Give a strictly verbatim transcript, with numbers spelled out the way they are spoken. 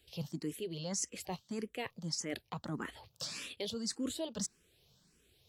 Ejército y Civiles está cerca de ser aprobado. En su discurso, el presidente